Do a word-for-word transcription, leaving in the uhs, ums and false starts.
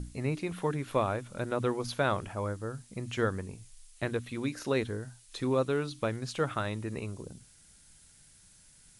In eighteen forty-five, another was found, however, in Germany, and a few weeks later, two others by Mister Hind in England.